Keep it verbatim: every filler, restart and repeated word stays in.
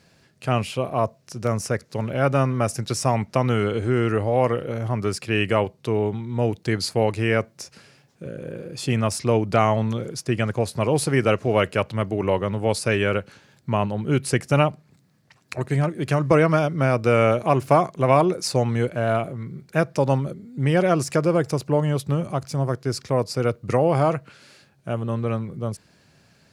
kanske att den sektorn är den mest intressanta nu. Hur har handelskrig, automotive-svaghet, eh, Kinas slowdown, stigande kostnader och så vidare påverkat de här bolagen, och vad säger man om utsikterna? Och vi kan, vi kan väl börja med, med uh, Alfa Laval, som ju är um, ett av de mer älskade verkstadsbolagen just nu. Aktien har faktiskt klarat sig rätt bra här, även under den, den